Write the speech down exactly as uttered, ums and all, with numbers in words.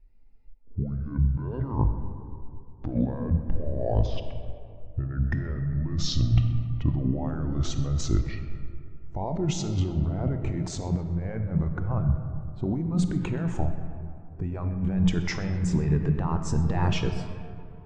We had better. The lad paused, and again listened to the wireless message. Father says Eradicate saw the man have a gun, so we must be careful. The young inventor translated the dots and dashes.